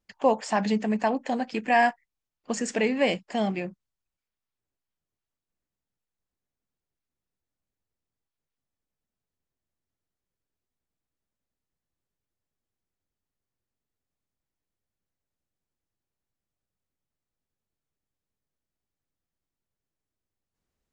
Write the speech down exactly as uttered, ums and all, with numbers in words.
pouco, sabe? A gente também tá lutando aqui pra você sobreviver. Câmbio.